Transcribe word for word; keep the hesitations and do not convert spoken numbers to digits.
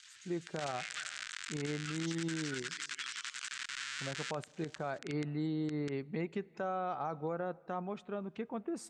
explicar? Ele. Como é que eu posso explicar? Ele meio que tá agora tá mostrando o que aconteceu.